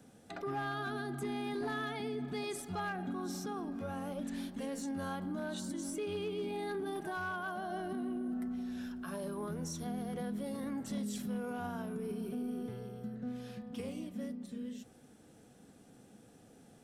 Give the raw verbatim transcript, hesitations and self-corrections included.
Broad daylight, they sparkle so bright. There's not much to see in the dark. I once had a vintage Ferrari, gave it to